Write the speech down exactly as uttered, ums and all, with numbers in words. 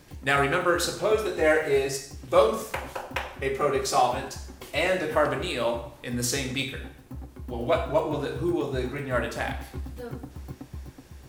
Now remember, suppose that there is both a protic solvent and a carbonyl in the same beaker. Well, what, what will the, who will the Grignard attack? The